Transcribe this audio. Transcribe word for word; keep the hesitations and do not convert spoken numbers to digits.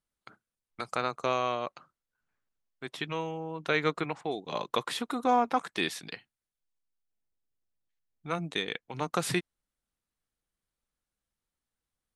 なかなか、うちの大学の方が学食がなくてですね。なんで、お腹空い